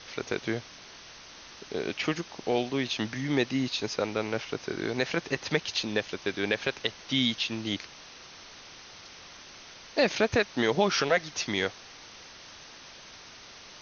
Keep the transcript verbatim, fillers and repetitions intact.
nefret ediyor. Ee, çocuk olduğu için, büyümediği için senden nefret ediyor. Nefret etmek için nefret ediyor. Nefret ettiği için değil. Nefret etmiyor. Hoşuna gitmiyor.